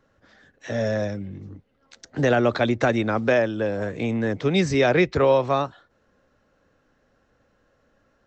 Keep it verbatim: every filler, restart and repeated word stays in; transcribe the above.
eh, nella località di Nabel in Tunisia, ritrova